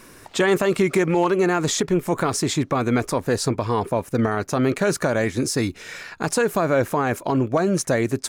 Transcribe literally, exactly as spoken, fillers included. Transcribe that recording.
Jane, thank you. Good morning. And now the shipping forecast issued by the Met Office on behalf of the Maritime and Coast Guard Agency. At oh five oh five on Wednesday, the